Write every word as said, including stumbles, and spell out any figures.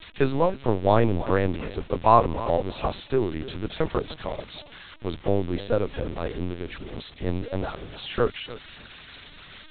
His love for wine and brandy was at the bottom of all this hostility to the temperance cause, was boldly said of him by individuals in and out of his church.